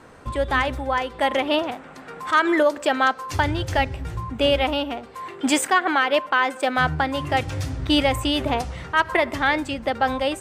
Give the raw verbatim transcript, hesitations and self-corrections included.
जोताई बुआई कर रहे हैं। हम लोग जमापनी कट दे रहे हैं, जिसका हमारे पास जमापनी कट की रसीद है। अब प्रधान जी दबंगई